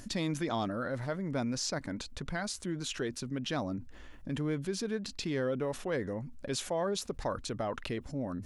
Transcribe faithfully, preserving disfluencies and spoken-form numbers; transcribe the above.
Attains the honor of having been the second to pass through the Straits of Magellan and to have visited Tierra del Fuego as far as the parts about Cape Horn.